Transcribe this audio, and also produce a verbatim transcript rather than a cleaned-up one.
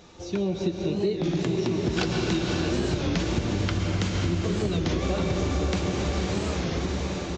Si on s'est trompé, une fois qu'on n'a pas